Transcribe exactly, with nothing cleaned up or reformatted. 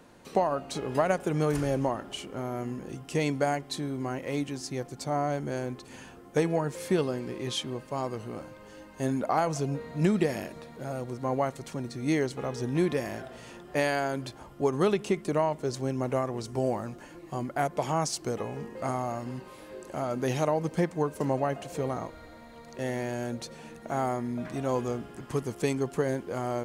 Sparked right after the Million Man March. Um, he came back to my agency at the time, and they weren't feeling the issue of fatherhood. And I was a new dad uh, with my wife for twenty-two years, but I was a new dad. And what really kicked it off is when my daughter was born um, at the hospital. Um, uh, they had all the paperwork for my wife to fill out. And, um, you know, the, put the fingerprint uh,